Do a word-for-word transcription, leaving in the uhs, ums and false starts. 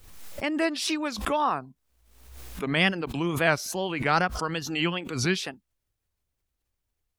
And then she was gone. The man in the blue vest slowly got up from his kneeling position.